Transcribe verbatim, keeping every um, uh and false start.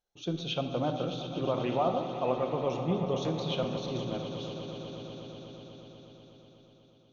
dos-cents seixanta metres i l'arribada a la cota dos mil dos-cents seixanta-sis metres.